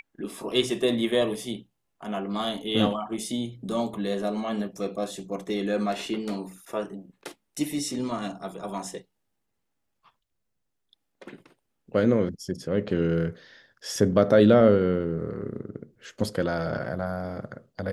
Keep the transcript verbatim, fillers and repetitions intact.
le froid. Et c'était l'hiver aussi en Allemagne et en Russie. Donc les Allemands ne pouvaient pas supporter leurs machines ont fa- difficilement av- avançaient. Ouais, non, c'est c'est vrai que cette bataille-là, euh, je pense qu'elle a, elle a, elle a